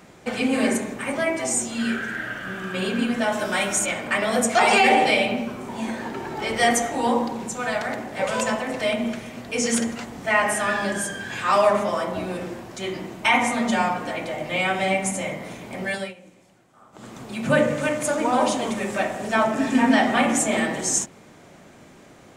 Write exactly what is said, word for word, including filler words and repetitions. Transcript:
Anyways, I'd like to see maybe without the mic stand. I know that's kind okay. of your thing. Yeah. That's cool. It's whatever. Everyone's got their thing. It's just that song was powerful, and you did an excellent job with the dynamics and and really you put put some emotion into it. But without having that mic stand, just